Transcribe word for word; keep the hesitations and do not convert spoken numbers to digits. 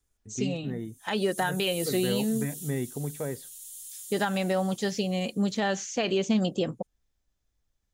Sí, Disney. ay, yo Entonces, también, yo pues veo, soy, me, me dedico mucho a eso. yo también veo mucho cine, muchas series en mi tiempo.